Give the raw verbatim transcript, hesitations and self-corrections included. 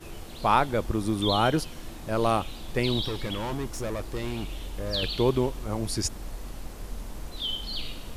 paga para os usuários, ela tem um tokenomics, ela tem é, todo é, um sistema